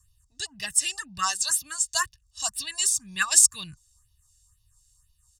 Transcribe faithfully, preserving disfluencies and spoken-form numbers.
بہٕ گژھے نہٕ بازرس منٛز تتھ ہۄژوٕنس مٮ۪وس کُن۔